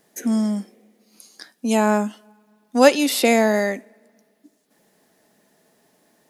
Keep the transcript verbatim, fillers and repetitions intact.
Mm, yeah. What you share